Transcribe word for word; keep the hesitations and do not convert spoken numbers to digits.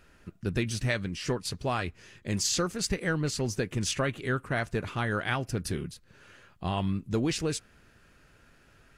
that they just have in short supply, and surface-to-air missiles that can strike aircraft at higher altitudes. Um, the wish list